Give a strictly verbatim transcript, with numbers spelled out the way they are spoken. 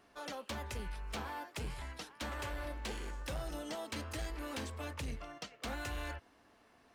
Solo pa' ti, pa' ti, pa' ti. Todo lo que tengo es pa' ti.